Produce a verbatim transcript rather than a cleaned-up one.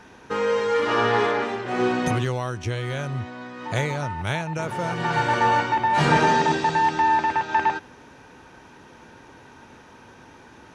W R J N, A M and F M.